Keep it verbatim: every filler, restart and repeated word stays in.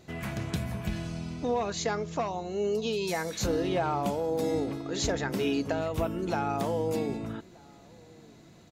我像风一样自由，就像你的温柔。